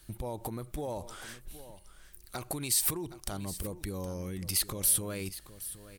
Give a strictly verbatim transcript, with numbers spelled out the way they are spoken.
un po' come può. Alcuni sfruttano proprio il discorso hate